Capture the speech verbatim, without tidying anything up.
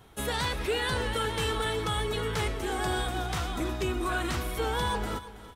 Sẽ khiến tôi